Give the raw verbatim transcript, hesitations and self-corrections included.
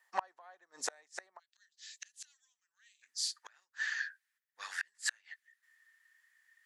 my vitamins and I say my prayers. That's not Roman Reigns. Well, well, Vince, I,